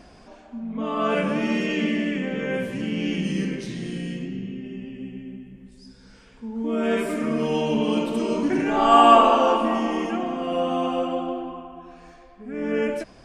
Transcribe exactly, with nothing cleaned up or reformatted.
Maria Virgis, quae fructu gravis